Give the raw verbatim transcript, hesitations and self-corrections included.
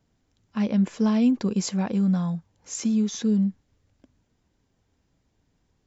I am flying to Israel now. See you soon.